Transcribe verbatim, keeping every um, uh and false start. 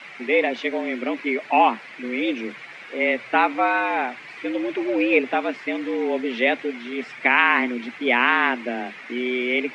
dele, aí chega um lembrão que ó, no índio, estava... É, sendo muito ruim, ele estava sendo objeto de escárnio, de piada, e ele